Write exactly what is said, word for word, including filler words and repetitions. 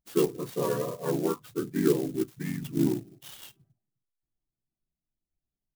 So Pasara, our works that deal with these rules.